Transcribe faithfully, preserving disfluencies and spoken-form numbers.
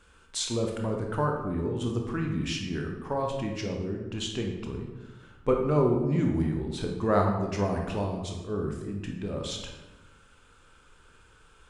It's left by the cartwheels of the previous year crossed each other distinctly, but no new wheels had ground the dry clods of earth into dust.